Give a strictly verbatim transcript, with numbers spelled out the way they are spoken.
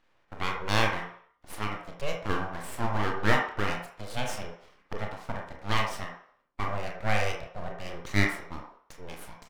About now, the front of the depot with former black brands possessing would at the foot of the plaza, a way of bread that would be impossible to miss it.